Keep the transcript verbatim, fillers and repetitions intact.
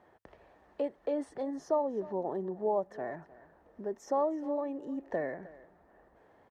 It is insoluble in water, but soluble in ether.